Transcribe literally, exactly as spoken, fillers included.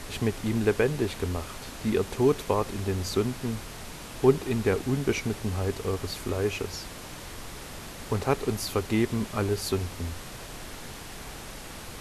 ich mit ihm lebendig gemacht, die ihr tot wart in den Sünden und in der Unbeschnittenheit eures Fleisches, und hat uns vergeben alle Sünden.